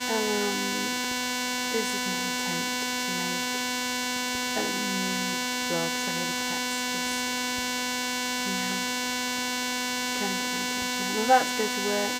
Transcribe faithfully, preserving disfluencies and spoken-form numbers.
Um, this is my attempt to make a new vlog, so maybe that's just, you know, trying to get my attention. I'm about to go to work,